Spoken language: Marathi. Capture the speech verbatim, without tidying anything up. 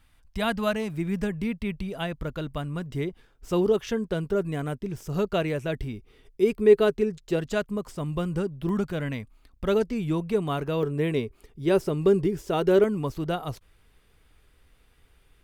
त्याद्वारे विविध डीटीटीआय प्रकल्पांमध्ये संरक्षण तंत्रज्ञानातील सहकार्यासाठी एकमेकातील चर्चात्मक संबंध दृढ करणे, प्रगती योग्य मार्गावर नेणे यासंबंधी साधारण मसुदा असतो.